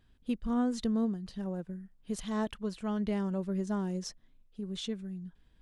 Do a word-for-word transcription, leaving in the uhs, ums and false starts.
He paused a moment, however. His hat was drawn down over his eyes. He was shivering.